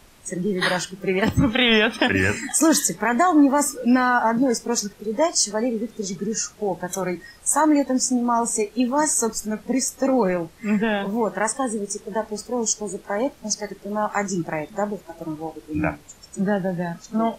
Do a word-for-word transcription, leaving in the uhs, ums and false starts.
Сергей Ведрашко, привет. Привет. Привет. Слушайте, продал мне вас на одной из прошлых передач Валерий Викторович Гришко, который сам летом снимался и вас, собственно, пристроил. Да. Вот, рассказывайте, куда пристроил, что за проект, потому что, я так понимаю, один проект, да, был, в котором вы оба принимали? Да. Да, да, да. Ну,